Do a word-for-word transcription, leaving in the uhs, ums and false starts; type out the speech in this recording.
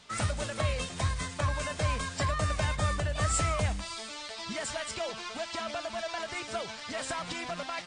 Yes, let's go. Work out better with a melody flow. Yes, I'll keep on the mic.